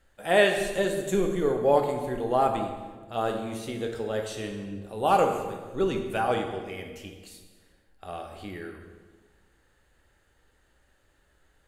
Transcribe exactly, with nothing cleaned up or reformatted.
As, as the two of you are walking through the lobby, uh, you see the collection, a lot of like, really valuable antiques uh, here.